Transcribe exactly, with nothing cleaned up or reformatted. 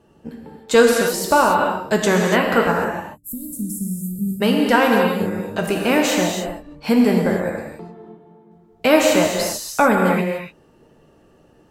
Joseph Spa, a German acrobat, finds himself in the main dining room of the airship Hindenburg. Airships are in their